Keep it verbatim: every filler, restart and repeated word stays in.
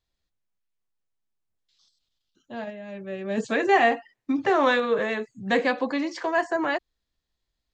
Ai, ai, velho. Mas pois é. Então, eu, é, daqui a pouco a gente conversa mais.